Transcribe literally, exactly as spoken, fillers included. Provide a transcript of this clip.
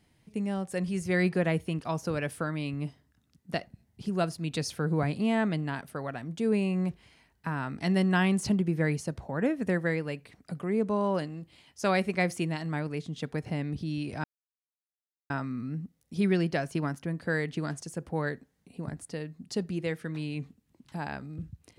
Anything else? And he's very good, I think, also at affirming that he loves me just for who I am and not for what I'm doing. Um, and then nines tend to be very supportive. They're very like agreeable. And so I think I've seen that in my relationship with him. He, um, he really does. He wants to encourage, he wants to support, he wants to, to be there for me. Um,